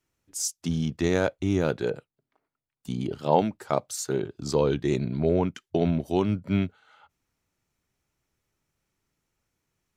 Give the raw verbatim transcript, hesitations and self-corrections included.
die der Erde. Die Raumkapsel soll den Mond umrunden